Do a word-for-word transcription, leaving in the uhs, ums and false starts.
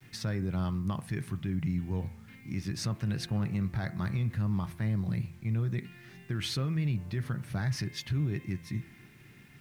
say that I'm not fit for duty. Well, is it something that's going to impact my income, my family? You know, there, there's so many different facets to it. It's it,